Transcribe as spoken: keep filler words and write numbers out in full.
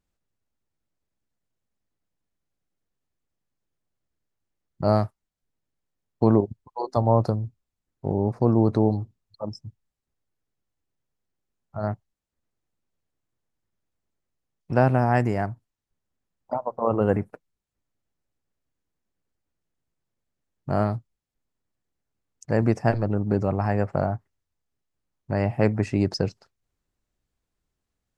اه، فول و- فول وطماطم، وفول وتوم صلصة. اه. لا لا، عادي يا عم. صاحبك هو اللي غريب. اه. تلاقيه بيتحمل البيض ولا حاجة، فما يحبش يجيب سيرته.